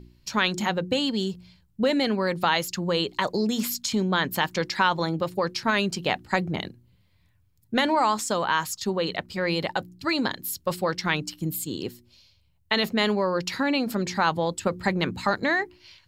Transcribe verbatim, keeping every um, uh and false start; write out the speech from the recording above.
trying to have a baby, women were advised to wait at least two months after traveling before trying to get pregnant. Men were also asked to wait a period of three months before trying to conceive. And if men were returning from travel to a pregnant partner,